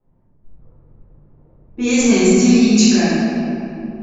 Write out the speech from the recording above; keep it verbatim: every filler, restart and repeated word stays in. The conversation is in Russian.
песня истеричка